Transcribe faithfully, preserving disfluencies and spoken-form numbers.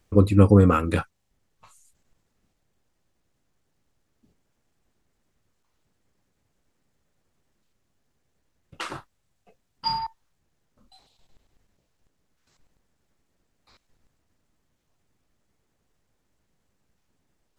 continua come manga.